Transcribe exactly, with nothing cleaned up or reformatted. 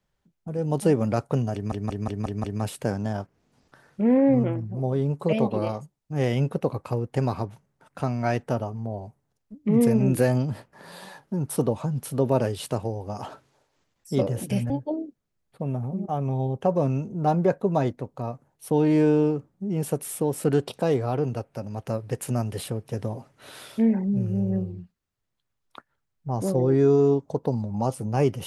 あれも随分楽になりま、りま、りま、りまりまりましたよね。ううん、ん、もうインクとか、便利です。えーインクとか買う手間は考えたらもう全うん、然都度、都度払いした方がいいでそうですね。すよね。そんな、うん、あの、多分何百枚とか、そういう印刷をする機会があるんだったらまた別なんでしょうけど、うん、ううん、うん。ん、まあそういそううこともまずないで